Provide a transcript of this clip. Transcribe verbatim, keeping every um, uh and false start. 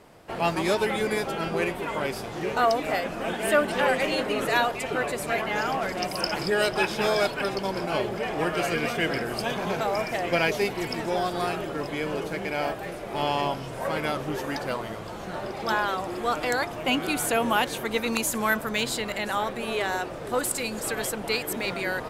On the other unit, I'm waiting for pricing. Oh, okay. So are any of these out to purchase right now? Or just... Here at the show, at the present moment, no. We're just the distributors. Oh, okay. But I think if you go online, you'll be able to check it out, um, find out who's retailing them. Wow. Well, Eric, thank you so much for giving me some more information, and I'll be uh, posting sort of some dates maybe, or